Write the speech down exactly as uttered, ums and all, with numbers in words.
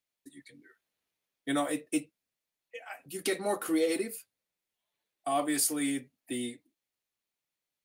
that you can do. You know, it, it you get more creative. Obviously, the